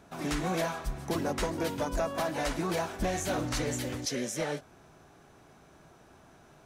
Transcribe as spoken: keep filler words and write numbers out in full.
Inuya, kula pombe paka panda juya, meza ucheze, chezea